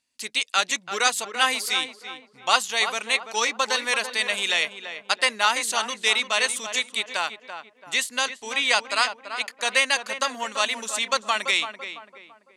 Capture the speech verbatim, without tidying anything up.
ਸਥਿਤੀ ਅੱਜ ਇੱਕ ਬੁਰਾ ਸੁਪਨਾ ਹੀ ਸੀ। ਬੱਸ ਡਰਾਈਵਰ ਨੇ ਕੋਈ ਬਦਲਵੇਂ ਰਸਤੇ ਨਹੀਂ ਲਏ ਅਤੇ ਨਾ ਹੀ ਸਾਨੂੰ ਦੇਰੀ ਬਾਰੇ ਸੂਚਿਤ ਕੀਤਾ, ਜਿਸ ਨਾਲ ਪੂਰੀ ਯਾਤਰਾ ਇੱਕ ਕਦੇ ਨਾ ਖਤਮ ਹੋਣ ਵਾਲੀ ਮੁਸੀਬਤ ਬਣ ਗਈ।